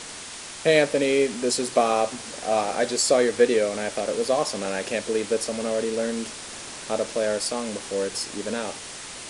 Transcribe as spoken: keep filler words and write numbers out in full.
Hey Anthony, this is Bob. Uh, I just saw your video and I thought it was awesome, and I can't believe that someone already learned how to play our song before it's even out.